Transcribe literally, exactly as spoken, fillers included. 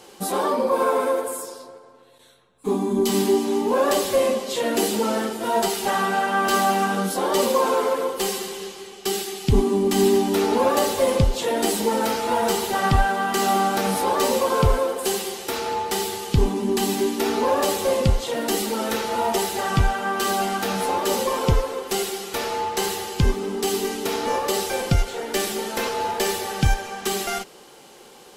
Some words, ooh, a picture's worth a thousand words. Ooh, a picture's worth a thousand words. Ooh, a picture's worth a thousand words. Ooh, a picture's worth a thousand words.